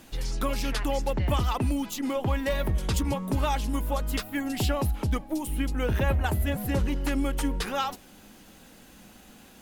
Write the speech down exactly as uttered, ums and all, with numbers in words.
Quand je tombe par amour, tu me relèves, tu m'encourages, me fortifie une chance de poursuivre le rêve. La sincérité me tue grave.